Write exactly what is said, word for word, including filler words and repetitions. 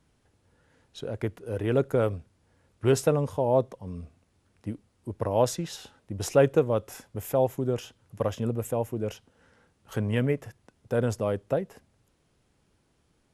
So ek het 'n redelike blootstelling gehad aan die operasies, die besluite wat bevelvoerders, operasionele bevelvoerders geneem het tydens daai tyd.